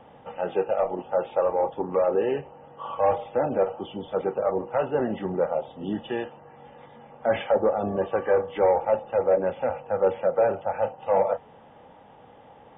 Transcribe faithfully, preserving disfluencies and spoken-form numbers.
حضرت ابوالفضل صلوات الله علیه خواستن در خصوص حضرت ابوالفضل این جمله هست، میگه که اشهد انک قد جاهدت و نصحت و صبرت حتی